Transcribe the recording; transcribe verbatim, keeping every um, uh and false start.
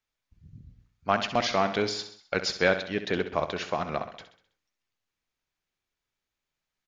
Manchmal scheint es, als wärt ihr telepathisch veranlagt.